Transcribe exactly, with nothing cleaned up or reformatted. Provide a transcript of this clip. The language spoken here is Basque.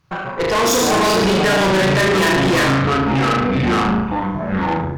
Eta oso zabaldu nintzen horretan